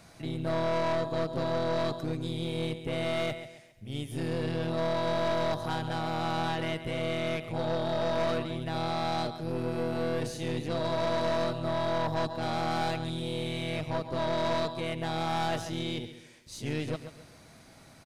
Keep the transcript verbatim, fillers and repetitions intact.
りのごとくにて水を離れて氷なく衆生の他に仏なし衆生